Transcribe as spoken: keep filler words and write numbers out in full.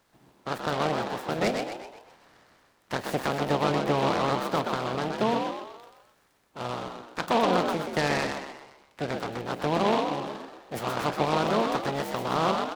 Rozprawa naposledy, tak si kandidovali do Európskeho parlamentu. Ako hodnotíte túto kandidatúru z vášho pohľadu? Toto nie som mal.